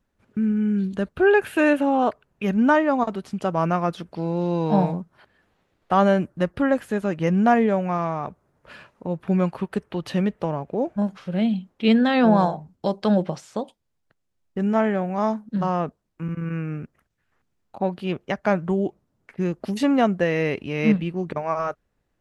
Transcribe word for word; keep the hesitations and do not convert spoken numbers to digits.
음, 넷플릭스에서 옛날 영화도 진짜 어, 많아가지고 나는 넷플릭스에서 옛날 영화 어, 보면 그렇게 또 재밌더라고. 어, 그래. 옛날 영화 어, 어떤 거 봤어? 옛날 영화 응. 나 음, 거기 약간 로 그 구십 년대의 응. 미국 영화